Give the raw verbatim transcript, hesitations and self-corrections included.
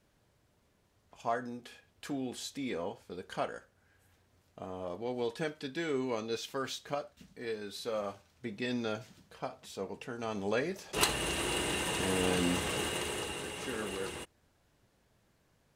hardened tool steel for the cutter. Uh, what we'll attempt to do on this first cut is uh, begin the cut. So we'll turn on the lathe and make sure we're